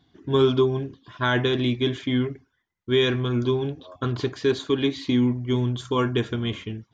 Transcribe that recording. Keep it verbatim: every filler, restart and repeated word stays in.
Muldoon had a legal feud where Muldoon unsuccessfully sued Jones for defamation.